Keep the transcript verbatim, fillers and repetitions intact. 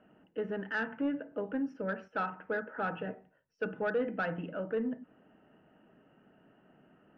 is an active open-source software project supported by the Open